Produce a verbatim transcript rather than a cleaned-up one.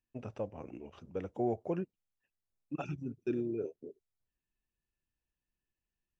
ده طبعا واخد بالك، هو كل لحظة ال...